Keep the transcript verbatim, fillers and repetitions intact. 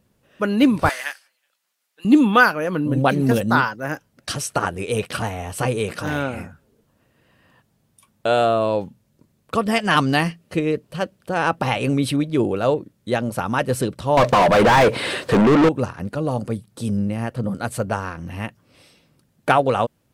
มันนิ่มไปฮะนิ่มมากเลยมันเหมือนมันเหมือนคัสตาร์ดนะฮะคัสตาร์ดหรือเอแคลร์ไส้เอแคลร์เอ่อก็แนะนำนะคือถ้าถ้าอาแปะยังมีชีวิตอยู่แล้วยังสามารถจะสืบทอดต่อไปได้ถึงรุ่นลูกหลานก็ลองไปกินเนี่ยถนนอัสดางนะฮะเกาเหลา